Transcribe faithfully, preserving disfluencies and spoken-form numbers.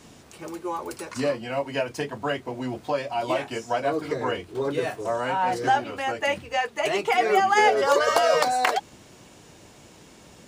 Can we go out with that song? Yeah, you know, we got to take a break, but we will play I Like yes. It right after okay. the break. Wonderful. Yes. All right. I love you, man. Thank, thank you, guys. Thank, thank you, K B L A.